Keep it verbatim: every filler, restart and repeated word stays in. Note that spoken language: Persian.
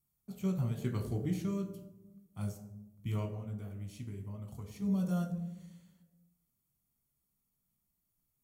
شد همه چی به خوبی شد. از بیابان درویشی به ایوان خوشی اومدن.